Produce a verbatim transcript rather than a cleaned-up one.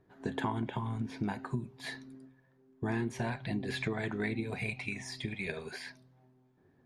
The Tauntauns Macoutes ransacked and destroyed Radio Haiti's studios.